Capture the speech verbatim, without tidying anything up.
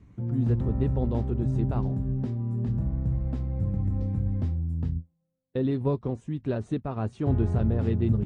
plus être dépendante de ses parents. Elle évoque ensuite la séparation de sa mère et d'Henry.